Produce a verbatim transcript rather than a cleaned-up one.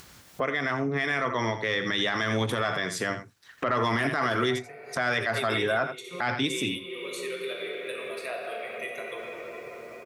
porque no es un género como que me llame mucho la atención. Pero coméntame, Luis, o sea, de casualidad, a ti sí.